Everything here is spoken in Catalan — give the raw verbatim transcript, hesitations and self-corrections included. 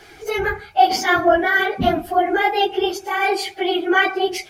Sistema hexagonal en forma de cristalls prismàtics